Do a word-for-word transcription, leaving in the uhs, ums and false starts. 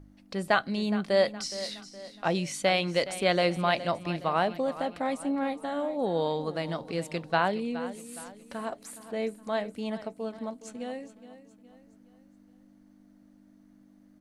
Does that mean that, are you saying that C L Os might not be viable if they're pricing right now, or will they not be as good value as perhaps they might have been a couple of months ago?